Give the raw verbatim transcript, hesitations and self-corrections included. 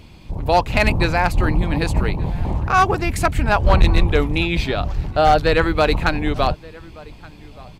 volcanic disaster in human history, uh, with the exception of that one in Indonesia uh, that everybody kind of knew about.